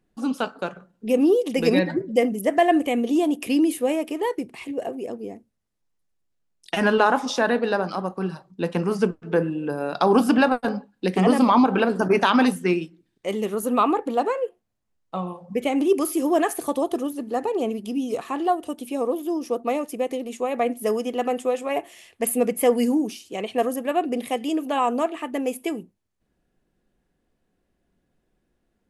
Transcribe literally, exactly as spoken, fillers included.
رز مسكر. جميل، ده جميل بجد. جدا، بالذات بقى لما تعمليه يعني كريمي شويه كده بيبقى حلو قوي قوي يعني. انا اللي اعرفه الشعريه باللبن اه باكلها، لكن رز بال او رز بلبن، لكن رز انا معمر باللبن ده بيتعمل ازاي؟ الرز المعمر باللبن اه. بتعمليه، بصي هو نفس خطوات الرز بلبن، يعني بتجيبي حله وتحطي فيها رز وشويه ميه وتسيبيها تغلي شويه، بعدين تزودي اللبن شويه شويه، بس ما بتسويهوش، يعني احنا الرز بلبن بنخليه نفضل على النار لحد ما يستوي.